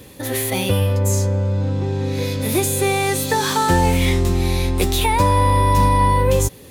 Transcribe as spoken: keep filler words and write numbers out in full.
never fades. This is the heart that carries